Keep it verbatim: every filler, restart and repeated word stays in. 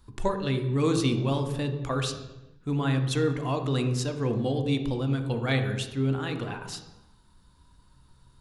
a portly, rosy, well-fed parson, whom I observed ogling several moldy polemical writers through an eyeglass.